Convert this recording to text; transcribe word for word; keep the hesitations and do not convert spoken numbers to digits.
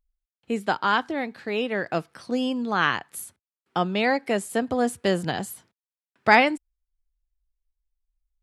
He's the author and creator of Clean Lats, America's Simplest Business. Brian's